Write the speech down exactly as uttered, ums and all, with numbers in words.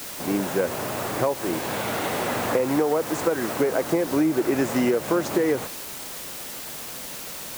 means uh, healthy. And you know what? This letter is great. I can't believe it. It is the uh, first day of